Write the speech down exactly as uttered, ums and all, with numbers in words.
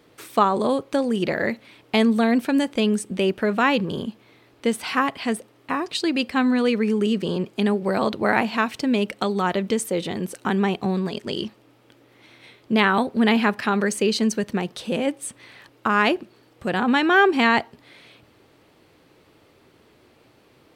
follow the leader, and learn from the things they provide me. This hat has actually become really relieving in a world where I have to make a lot of decisions on my own lately. Now, when I have conversations with my kids, I put on my mom hat.